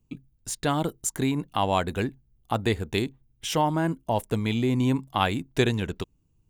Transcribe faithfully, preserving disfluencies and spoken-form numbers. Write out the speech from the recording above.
Star screen അവാഡുകൾ അദ്ദേഹത്തെ 'showman of the millennium' ആയി തിരഞ്ഞെടുത്തു.